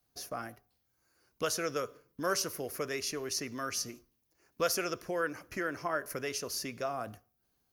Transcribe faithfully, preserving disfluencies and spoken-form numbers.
satisfied. Blessed are the merciful, for they shall receive mercy. Blessed are the poor and pure in heart, for they shall see God.